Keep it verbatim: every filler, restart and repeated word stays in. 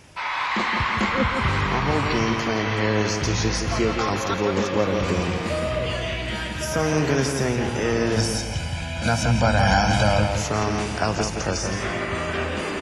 My whole game plan here is to just feel comfortable with what I'm doing. The song I'm gonna sing is Nothing But a Hound Dog from Elvis Presley.